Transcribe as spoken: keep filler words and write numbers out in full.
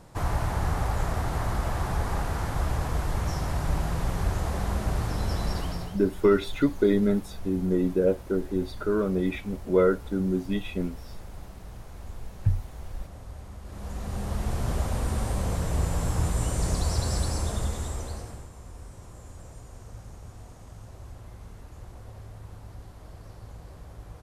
The first two payments he made after his coronation were to musicians.